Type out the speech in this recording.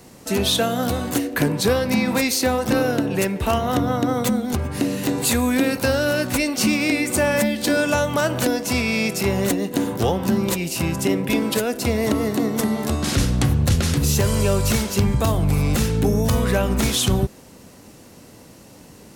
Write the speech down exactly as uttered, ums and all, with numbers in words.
街上看着你微笑的脸庞，九月的天气，在这浪漫的季节，我们一起肩并着肩，想要紧紧抱你，不让你受